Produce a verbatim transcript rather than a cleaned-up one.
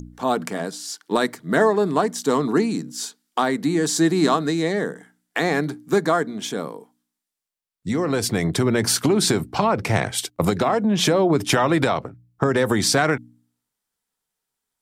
Podcasts like Marilyn Lightstone Reads, Idea City on the Air, and The Garden Show. You're listening to an exclusive podcast of The Garden Show with Charlie Dobbin, heard every Saturday.